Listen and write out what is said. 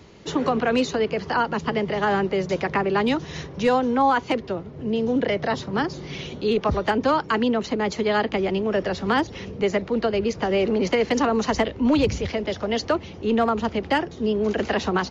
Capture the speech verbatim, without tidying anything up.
Es un compromiso de que va a estar entregada antes de que acabe el año. Yo no acepto ningún retraso más y, por lo tanto, a mí no se me ha hecho llegar que haya ningún retraso más. Desde el punto de vista del Ministerio de Defensa vamos a ser muy exigentes con esto y no vamos a aceptar ningún retraso más.